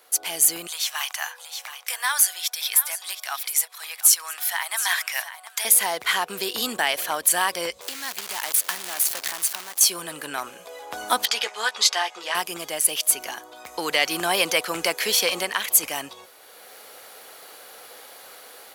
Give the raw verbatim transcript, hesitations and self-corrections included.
persönlich weiter. Genauso wichtig ist der Blick auf diese Projektion für eine Marke. Deshalb haben wir ihn bei VogtSagel immer wieder als Anlass für Transformationen genommen. Ob die geburtenstarken Jahrgänge der sechziger oder die Neuentdeckung der Küche in den achtzigern.